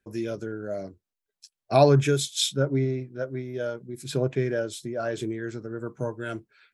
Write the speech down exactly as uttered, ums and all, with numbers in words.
the other uh, ologists that we that we uh, we facilitate as the eyes and ears of the river program.